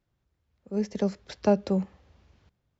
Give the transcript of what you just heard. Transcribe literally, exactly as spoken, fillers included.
выстрел в пустоту